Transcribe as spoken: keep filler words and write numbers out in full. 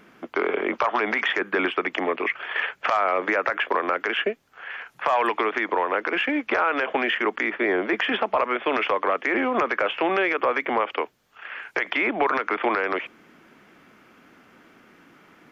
ε, υπάρχουν ενδείξεις για την τέλεση του αδικήματος, θα διατάξει προανάκριση. Θα ολοκληρωθεί η προανάκριση και αν έχουν ισχυροποιηθεί οι ενδείξεις θα παραπεμφθούν στο ακροατήριο να δικαστούν για το αδίκημα αυτό. Εκεί μπορούν να κριθούν ένοχοι